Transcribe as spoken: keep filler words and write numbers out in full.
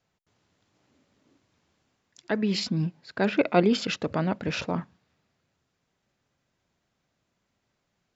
объясни скажи алисе чтоб она пришла